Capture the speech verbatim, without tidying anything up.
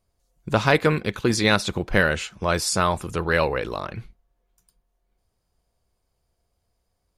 The Hykeham ecclesiastical parish lies south of the railway line.